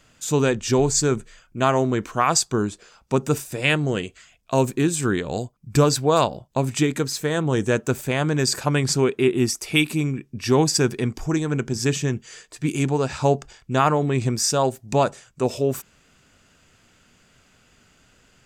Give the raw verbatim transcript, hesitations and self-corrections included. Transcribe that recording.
so that Joseph not only prospers, but the family of Israel does well, of Jacob's family, that the famine is coming, so it is taking Joseph and putting him in a position to be able to help not only himself, but the whole family.